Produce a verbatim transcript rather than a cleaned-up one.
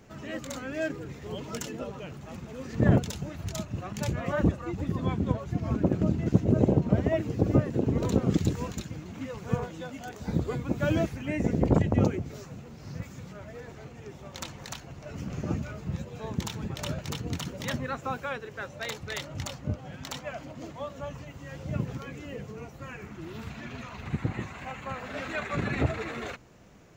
Здесь проверьте. Вы под колеса лезете, что делаете? Здесь не растолкают, ребят, стоим, стоим. Ребят, он соседний отдел правее, вы расставите.